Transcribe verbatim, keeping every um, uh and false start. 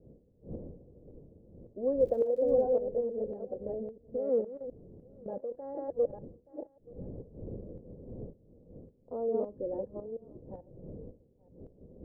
Uy, yo también tengo la bonita depresión también. Mm. Va a tocar. Ay, no, que la